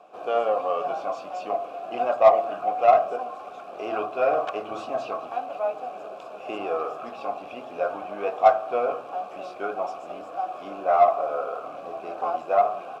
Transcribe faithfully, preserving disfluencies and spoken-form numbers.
L'auteur de science-fiction, il n'a pas rompu le contact, et l'auteur est aussi un scientifique. Et euh, plus que scientifique, il a voulu être acteur, puisque dans ce livre, il a euh, été candidat